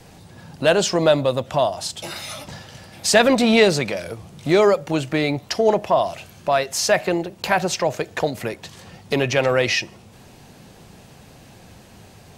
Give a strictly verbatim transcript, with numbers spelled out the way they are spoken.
Let us remember the past. Seventy years ago, Europe was being torn apart by its second catastrophic conflict in a generation.